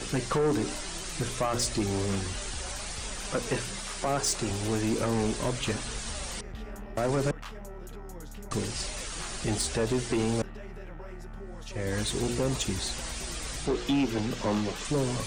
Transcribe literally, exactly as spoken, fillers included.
They called it the fasting ring. But if fasting were the only object, why were they instead of being on chairs or benches, or even on the floor?